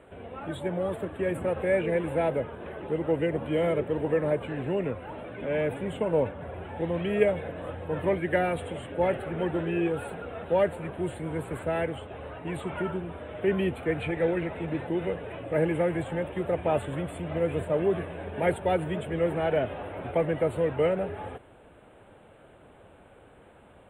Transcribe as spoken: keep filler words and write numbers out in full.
Isso demonstra que a estratégia realizada pelo governo Piana, pelo governo Ratinho Júnior, é, funcionou. Economia, controle de gastos, corte de mordomias, corte de custos desnecessários, isso tudo permite que a gente chegue hoje aqui em Imbituba para realizar um investimento que ultrapassa os vinte e cinco milhões da saúde, mais quase vinte milhões na área de pavimentação urbana.